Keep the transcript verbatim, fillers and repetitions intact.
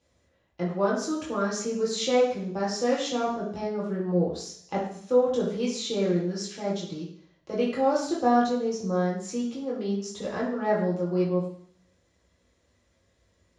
And once or twice he was shaken by so sharp a pang of remorse, at the thought of his share in this tragedy, that he cast about in his mind seeking a means to unravel the web of